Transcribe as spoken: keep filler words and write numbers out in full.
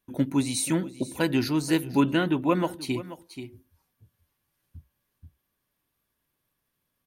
composition auprès de Joseph Bodin de Boismortier.